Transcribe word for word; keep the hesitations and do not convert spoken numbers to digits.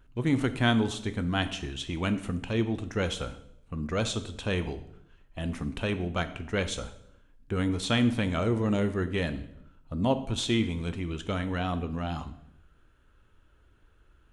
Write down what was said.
Looking for candlestick and matches, he went from table to dresser, from dresser to table, and from table back to dresser, doing the same thing over and over again, and not perceiving that he was going round and round.